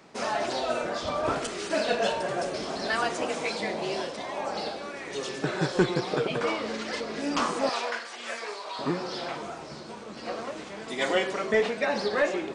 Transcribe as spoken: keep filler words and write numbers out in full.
And I want to take a picture of you. You get ready for the paper, guys? You ready?